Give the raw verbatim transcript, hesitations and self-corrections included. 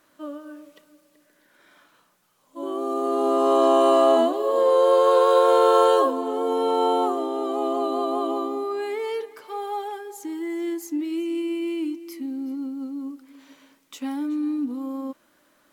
Tremble.